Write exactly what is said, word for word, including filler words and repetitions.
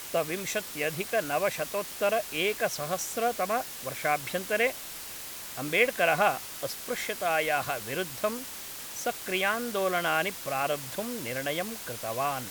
सप्तविंशत्यधिकनवशतोत्तर एकसहस्रतमवर्षाभ्यन्तरे अम्बेड्करः अस्पृश्यतायाः विरुद्धं सक्रियान्दोलनानि प्रारब्धुं निर्णयं कृतवान्।